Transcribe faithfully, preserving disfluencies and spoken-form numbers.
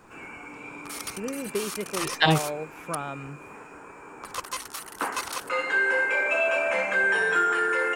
So this is basically all from